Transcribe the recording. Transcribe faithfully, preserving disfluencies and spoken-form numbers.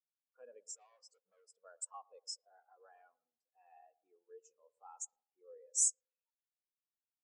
kind of exhausted most of our topics uh, around uh, the original Fast and Furious.